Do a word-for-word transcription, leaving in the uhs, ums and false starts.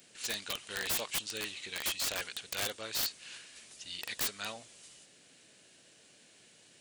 You've then got various options there. You could actually save it to a database, the X M L,